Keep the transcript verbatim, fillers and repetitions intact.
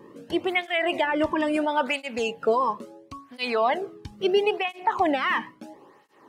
Ipinagre-regalo ko lang yung mga binibake ko. Ngayon, ibinibenta ko na.